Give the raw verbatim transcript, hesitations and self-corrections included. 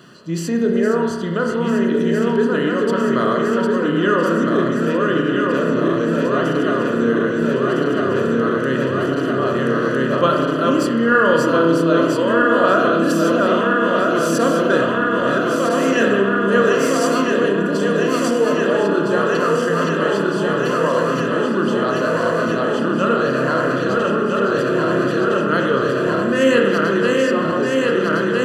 Do you see the murals? Do you remember? Do you see the murals? You know what I'm talking about? I'm talking about the murals. I think the glory of the murals. But these murals, I was like, Laura, this is something. They were something. This was all the downtown transformation, the downtown rumors about that happened. None of it had happened. None of it had happened. And I go, man, man, man.